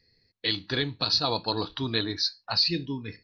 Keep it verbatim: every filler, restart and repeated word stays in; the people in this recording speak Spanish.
El tren pasaba por los túneles haciendo un